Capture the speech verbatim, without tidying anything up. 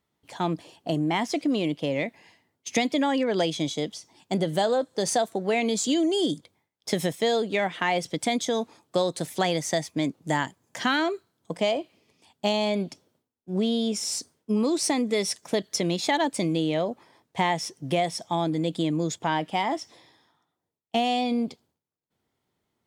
become a master communicator, strengthen all your relationships, and develop the self-awareness you need to fulfill your highest potential, go to flight assessment dot com. Okay. And we, Moose sent this clip to me. Shout out to Neo, past guest on the Nikki and Moose podcast. And